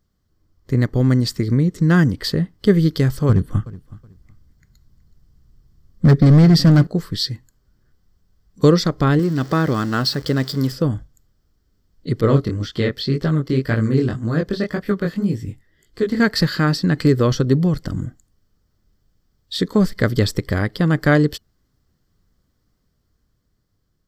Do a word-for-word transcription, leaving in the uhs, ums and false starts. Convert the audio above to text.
Την επόμενη στιγμή την άνοιξε και βγήκε αθόρυβα. Με πλημμύρισε ανακούφιση. Μπορούσα πάλι να πάρω ανάσα και να κινηθώ. Η πρώτη μου σκέψη ήταν ότι η Καρμίλα μου έπαιζε κάποιο παιχνίδι και ότι είχα ξεχάσει να κλειδώσω την πόρτα μου. Σηκώθηκα βιαστικά και ανακάλυψα